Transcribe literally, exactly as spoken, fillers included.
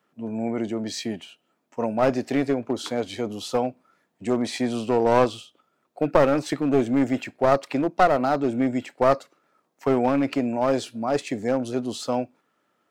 do número de homicídios. Foram mais de trinta e um por cento de redução de homicídios dolosos, comparando-se com dois mil e vinte e quatro, que no Paraná dois mil e vinte e quatro foi o ano em que nós mais tivemos redução